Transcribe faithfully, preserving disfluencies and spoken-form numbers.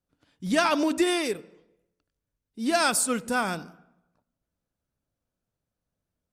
يا مدير، يا سلطان.